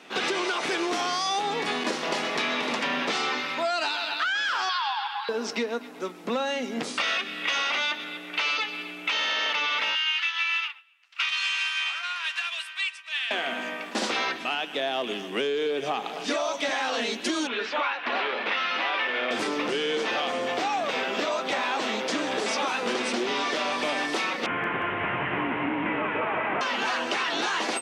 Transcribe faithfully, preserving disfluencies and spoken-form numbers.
I do nothing wrong, but I always get the blame. My gal is red hot. Your gal ain't doing the squat. Yeah. My gal is red hot. Oh, your gal ain't doing the squat.